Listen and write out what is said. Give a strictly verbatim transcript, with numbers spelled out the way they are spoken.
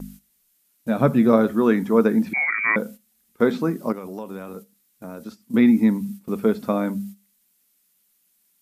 Now, I hope you guys really enjoyed that interview. Personally, I got a lot out of it. Uh, just meeting him for the first time,